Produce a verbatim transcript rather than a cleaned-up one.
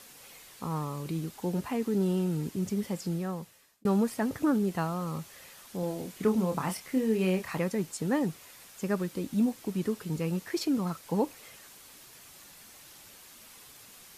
아, 우리 육공팔구 님 인증사진이요. 너무 상큼합니다. 어, 비록 뭐 마스크에 가려져 있지만 제가 볼 때 이목구비도 굉장히 크신 것 같고